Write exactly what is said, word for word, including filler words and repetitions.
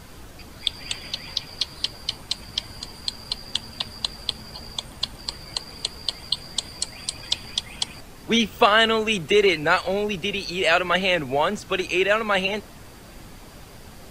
We finally did it. Not only did he eat out of my hand once, but he ate out of my hand